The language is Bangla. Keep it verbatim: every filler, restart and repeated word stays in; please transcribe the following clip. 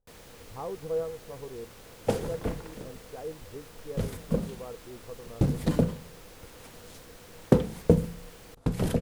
হাউঝয়াং শহরের ম্যাটারনিটি অ্যান্ড চাইল্ড হেলথ কেয়ারের শুক্রবার এই ঘটনা ঘটেছে।